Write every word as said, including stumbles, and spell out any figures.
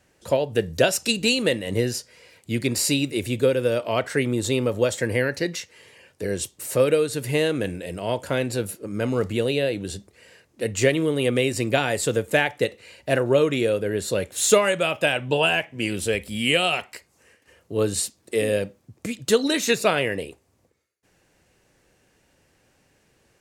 called The Dusky Demon, and his, you can see, if you go to the Autry Museum of Western Heritage, there's photos of him and, and all kinds of memorabilia. He was a genuinely amazing guy. So the fact that at a rodeo there is like, sorry about that black music, yuck, was uh, b- delicious irony.